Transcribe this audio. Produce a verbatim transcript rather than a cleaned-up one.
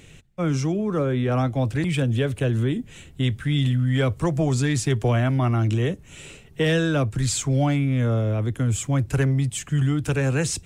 Un jour, euh, il a rencontré Geneviève Calvé et puis il lui a proposé ses poèmes en anglais. Elle a pris soin, euh, avec un soin très méticuleux, très respectueux,